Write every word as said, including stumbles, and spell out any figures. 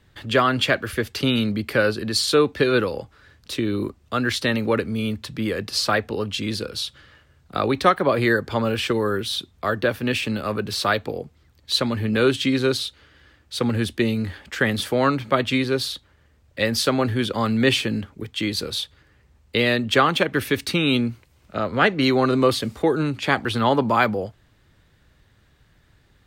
John chapter fifteen because it is so pivotal to understanding what it means to be a disciple of Jesus. Uh, we talk about here at Palmetto Shores our definition of a disciple, someone who knows Jesus, someone who's being transformed by Jesus, and someone who's on mission with Jesus. And John chapter fifteen uh, might be one of the most important chapters in all the Bible.